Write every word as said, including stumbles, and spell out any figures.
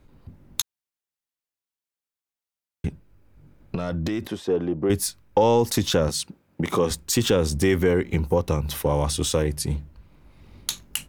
Na day to celebrate all teachers because teachers dey very important for our society.